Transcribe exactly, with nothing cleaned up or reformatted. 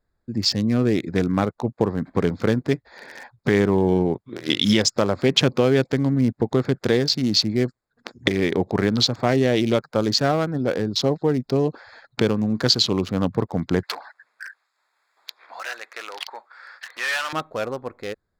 El diseño de del marco por ven por enfrente, pero y y hasta la fecha todavía tengo mi Poco F tres y sigue, eh, ocurriendo esa falla, y lo actualizaban el el software y todo, pero nunca se solucionó por completo. Órale, qué loco. Yo ya no me acuerdo porque